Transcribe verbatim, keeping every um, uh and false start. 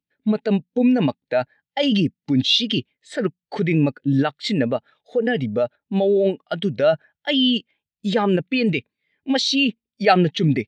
ꯃꯇꯝ ꯄꯨꯝꯅꯃꯛꯇ ꯑꯩꯒꯤ ꯄꯨꯟꯁꯤꯒꯤ ꯁꯔꯨꯛ ꯈꯨꯗꯤꯡꯃꯛ ꯂꯥꯛꯁꯤꯟꯅꯕ ꯍꯣꯠꯅꯔꯤꯕ ꯃꯑꯣꯡ ꯑꯗꯨꯗ ꯑꯩ ꯌꯥꯝꯅ ꯄꯦꯟꯗꯦ꯫ ꯃꯁꯤ ꯌꯥꯝꯅ ꯆꯨꯝꯗꯦ꯫